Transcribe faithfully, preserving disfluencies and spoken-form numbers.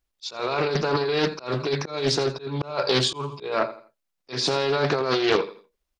Sagarretan ere tarteka izaten da ezurtea, esaerak hala dio.